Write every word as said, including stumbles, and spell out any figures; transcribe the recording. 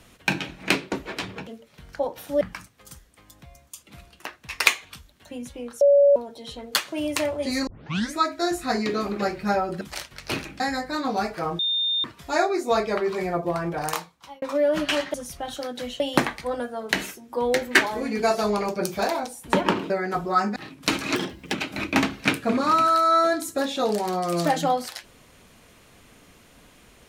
Hopefully, please be a special edition. Please at least. Do you just like this? How you don't like how? The bag? I kind of like them. I always like everything in a blind bag. I really hope it's a special edition. One of those gold ones. Oh, you got that one open fast. Yep. They're in a blind bag. Come on, special one. Specials.